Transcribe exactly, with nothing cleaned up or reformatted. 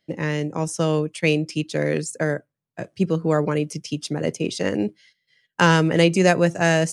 and also train teachers or uh, people who are wanting to teach meditation. Um, and I do that with a